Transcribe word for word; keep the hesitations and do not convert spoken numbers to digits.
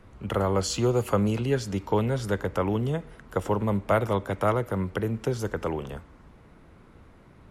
Relació de famílies d'icones de Catalunya que formen part del Catàleg Empremtes de Catalunya.